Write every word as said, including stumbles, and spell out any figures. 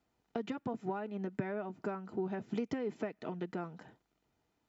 A drop of wine in a barrel of gunk will have little effect on the gunk.